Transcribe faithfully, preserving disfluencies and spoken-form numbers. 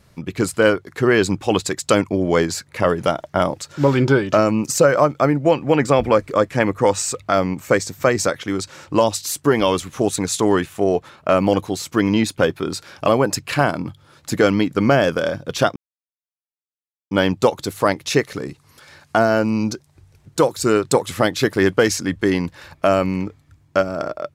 because their careers in politics don't always carry that out. Well, indeed. Um, so, I, I mean, one one example I, I came across um, face-to-face, actually, was last spring I was reporting a story for uh, Monocle's spring newspapers, and I went to Cannes to go and meet the mayor there, a chap named Doctor Frank Chickley. And Doctor Doctor Frank Chickley had basically been... Um, uh,